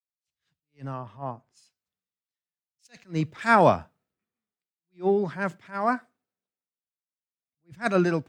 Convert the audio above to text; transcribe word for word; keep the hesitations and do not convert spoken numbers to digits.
in our hearts. Secondly, power. We all have power. We've had a little